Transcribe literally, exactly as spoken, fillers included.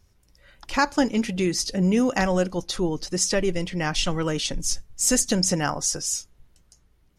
Kaplan introduced a new analytical tool to the study of international relations: systems analysis.